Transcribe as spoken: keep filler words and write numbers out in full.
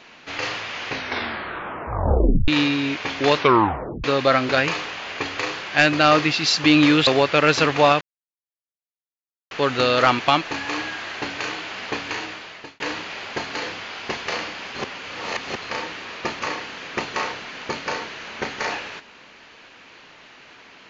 the water the barangay, and now this is being used a water reservoir for the ram pump.